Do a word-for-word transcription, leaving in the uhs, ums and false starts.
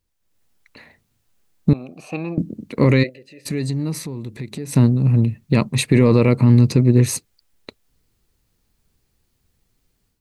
Hmm, senin oraya geçiş sürecin nasıl oldu peki? Sen hani yapmış biri olarak anlatabilirsin.